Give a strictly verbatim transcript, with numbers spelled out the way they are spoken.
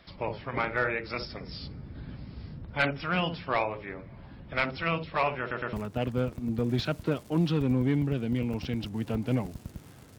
for my very existence. I'm thrilled for all of you, and I'm thrilled for all of your... A la tarda del dissabte onze de novembre de mil nou-cents vuitanta-nou.